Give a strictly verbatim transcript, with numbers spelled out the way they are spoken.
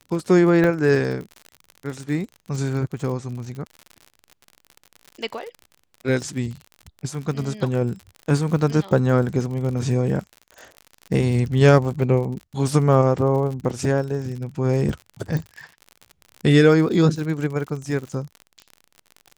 Justo iba a ir al de Relsby. No sé si has escuchado su música. ¿De cuál? Relsby. Es un cantante No, español. Es un cantante no. español que es muy conocido ya. Eh, ya, pues, pero justo me agarró en parciales y no pude ir. Y era- iba, iba a ser mi primer concierto.